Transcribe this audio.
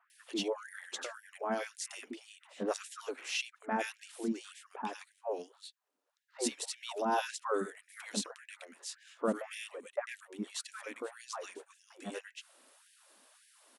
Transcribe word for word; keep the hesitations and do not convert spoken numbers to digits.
The warriors turned in wild stampede, and the flock of sheep madly flee from pack of wolves. Seems to me the last word in fearsome predicaments for a man who had never been used to fighting for his life with all the energy.